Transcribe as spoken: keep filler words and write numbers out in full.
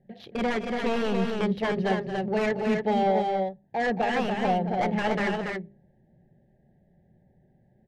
it has changed in terms of where people are buying homes and how they're